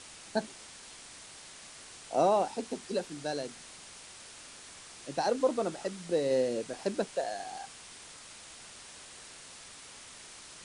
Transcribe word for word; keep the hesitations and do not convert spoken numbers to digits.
اه، حته تقيله في البلد. انت عارف برضه انا بحب بحب الت...